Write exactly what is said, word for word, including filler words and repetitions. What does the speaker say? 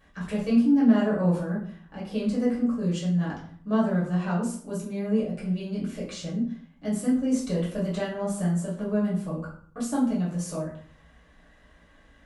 After thinking the matter over, I came to the conclusion that Mother of the House was merely a convenient fiction and simply stood for the general sense of the womenfolk, or something of the sort.